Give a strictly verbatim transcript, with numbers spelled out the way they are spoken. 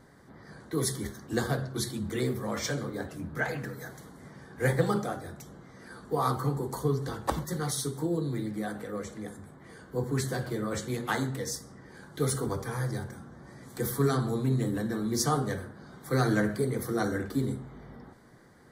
तो उसकी लहद, उसकी ग्रेव रोशन हो जाती, ब्राइट हो जाती, रहमत आ जाती। वो आंखों को खोलता, कितना सुकून मिल गया कि रोशनी आ गई। वो पूछता कि रोशनी आई कैसे, तो उसको बताया जाता कि फुला मोमिन ने लंदन, मिसाल देना, फुला लड़के ने, फुला लड़की ने